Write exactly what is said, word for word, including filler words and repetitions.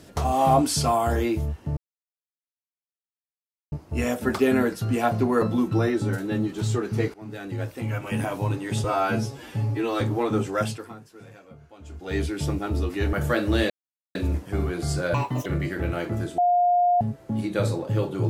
Oh, I'm sorry. Yeah, for dinner, it's you have to wear a blue blazer, and then you just sort of take one down. You go, I think I might have one in your size. You know, like one of those restaurants where they have a bunch of blazers. Sometimes they'll give. My friend Lynn, who is uh, going to be here tonight with his, he does a, he'll do a